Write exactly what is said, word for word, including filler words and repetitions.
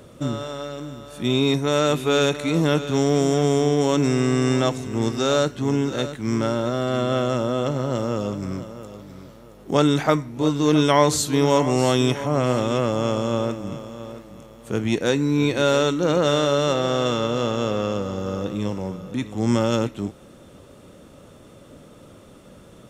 فيها فاكهة والنخل ذات الأكمام والحب ذو العصف والريحان فبأي آلاء ربكما تكذبان